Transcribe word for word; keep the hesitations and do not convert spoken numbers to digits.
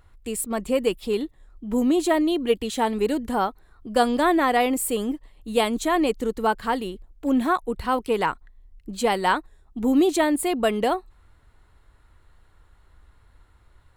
तीसमध्ये देखील भूमिजांनी ब्रिटिशांविरुद्ध गंगा नारायण सिंग यांच्या नेतृत्वाखाली पुन्हा उठाव केला, ज्याला भूमिजांचे बंड